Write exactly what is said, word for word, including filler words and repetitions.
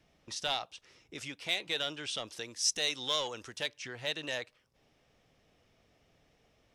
stops. If you can't get under something, stay low and protect your head and neck.